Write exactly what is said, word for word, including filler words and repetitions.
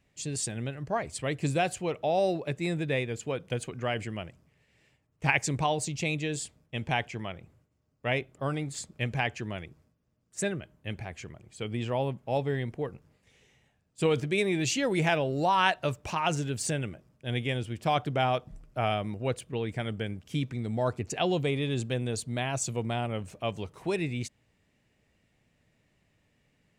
to the sentiment and price, right? Because that's what all, at the end of the day, that's what that's what drives your money. Tax and policy changes impact your money, right? Earnings impact your money. Sentiment impacts your money. So these are all, all very important. So at the beginning of this year, we had a lot of positive sentiment. And again, as we've talked about, um, what's really kind of been keeping the markets elevated has been this massive amount of, of liquidity.